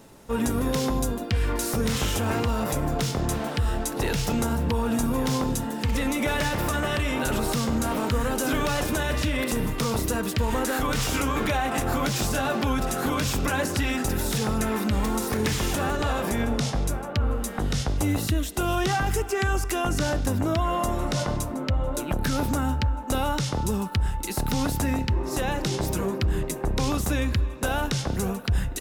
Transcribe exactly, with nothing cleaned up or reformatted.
Слышь, I love you. Где-то над болью, где не горят фонари, даже сонного города взрывать в ночи, где просто без повода. Хочешь ругай, хочешь забудь, хочешь прости, ты все равно слышишь I love you. И все, что я хотел сказать давно, только в монолог, и сквозь тысячи строк и пустых дорог